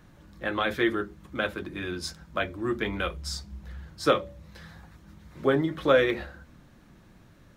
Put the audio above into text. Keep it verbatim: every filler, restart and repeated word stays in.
And my favorite method is by grouping notes. So when you play